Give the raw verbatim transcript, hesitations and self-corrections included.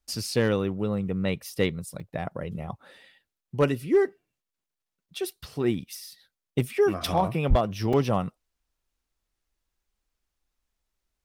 necessarily willing to make statements like that right now. But if you're just please, if you're uh-huh. talking about Georgia on